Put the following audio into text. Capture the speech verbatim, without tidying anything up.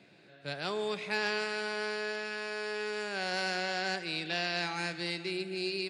فأوحى إلى عبده